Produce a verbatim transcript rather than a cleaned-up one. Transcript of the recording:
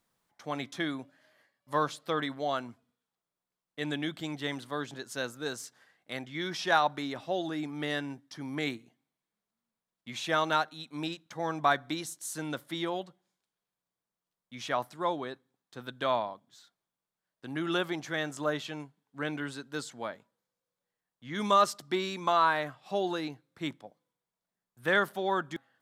twenty-two, verse thirty-one. In the New King James Version it says this, "And you shall be holy men to me. You shall not eat meat torn by beasts in the field. You shall throw it to the dogs." The New Living Translation renders it this way: "You must be my holy people. Therefore do